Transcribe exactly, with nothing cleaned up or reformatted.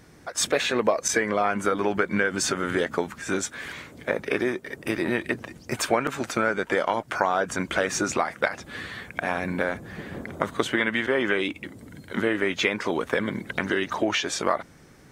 special about seeing lions are a little bit nervous of a vehicle, because it, it, it, it, it, it's wonderful to know that there are prides and places like that. And uh, of course we're going to be very, very, very, very gentle with them and, and very cautious about it.